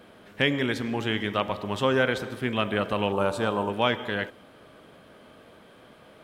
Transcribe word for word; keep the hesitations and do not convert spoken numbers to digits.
hengellisen musiikin tapahtuma. Se on järjestetty Finlandia-talolla ja siellä on ollut vaikka ja